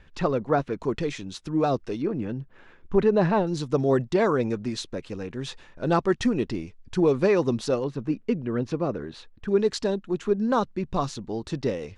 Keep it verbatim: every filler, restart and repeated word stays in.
telegraphic quotations throughout the Union, put in the hands of the more daring of these speculators an opportunity to avail themselves of the ignorance of others to an extent which would not be possible today.